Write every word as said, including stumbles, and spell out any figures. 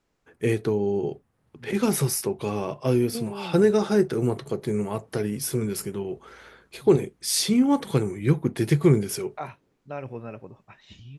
えっと、ペガサスとか、ああいうその羽ええが生えた馬とかっていうのもあったりするんですけど、結構ね、神話とかにもよく出てくるんですよ。あ、なるほど、なるほど。あ、